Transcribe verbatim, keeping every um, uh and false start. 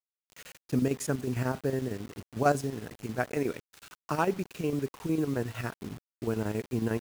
to make something happen, and it wasn't, and I came back. Anyway, I became the Queen of Manhattan when I, in